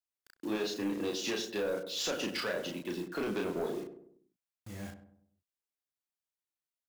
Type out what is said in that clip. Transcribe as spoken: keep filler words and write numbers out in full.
list, and, and it's just uh, such a tragedy because it could have been avoided. Yeah.